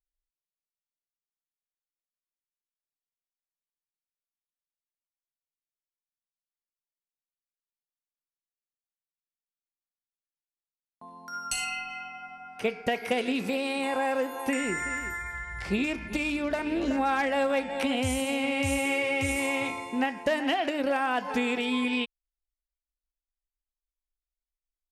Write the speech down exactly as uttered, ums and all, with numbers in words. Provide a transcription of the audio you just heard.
கெட்ட கலி வேறறுத்து கீர்த்தியுடன் வாழ வைக்க நட்ட நடு ராத்திரியில்